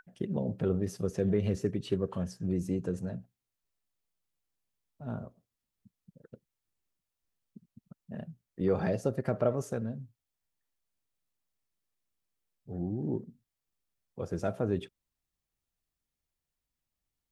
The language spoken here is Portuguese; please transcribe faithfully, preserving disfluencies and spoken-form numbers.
Que bom, pelo visto você é bem receptiva com as visitas, né? Ah, é. E o resto fica para você, né? Uh, você sabe fazer, tipo,